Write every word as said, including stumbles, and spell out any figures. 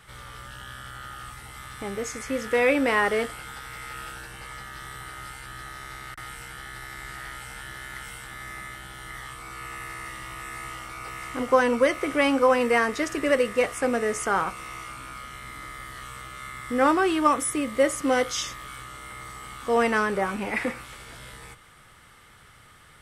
And this is, he's very matted. I'm going with the grain going down just to be able to get some of this off. Normally you won't see this much going on down here.